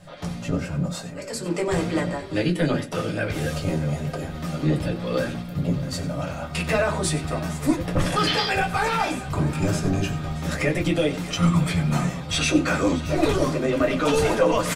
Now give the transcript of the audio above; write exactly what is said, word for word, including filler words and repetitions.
Yo ya no sé. Esto es un tema de plata. La guita no es todo en la vida. ¿Quién miente? La vida está el poder. ¿Quién dice la verdad? ¿Qué carajo es esto? ¿Por qué me la pagáis? ¿Confías en ellos? Quédate quieto ahí. Yo no confío en nadie. Sos un cagón. Ponte medio mariconcito vos.